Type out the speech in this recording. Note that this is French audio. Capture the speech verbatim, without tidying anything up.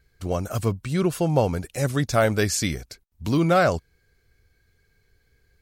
one of a beautiful moment every time they see it. Blue Nile